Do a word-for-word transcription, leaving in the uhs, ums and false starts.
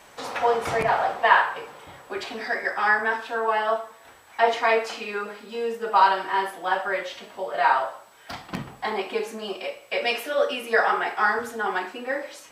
just pulling straight out like that, which can hurt your arm after a while. I try to use the bottom as leverage to pull it out. And it gives me, it, it makes it a little easier on my arms and on my fingers.